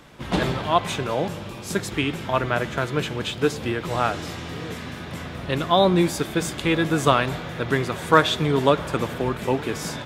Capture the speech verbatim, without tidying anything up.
and an optional six-speed automatic transmission, which this vehicle has. An all-new sophisticated design that brings a fresh new look to the Ford Focus.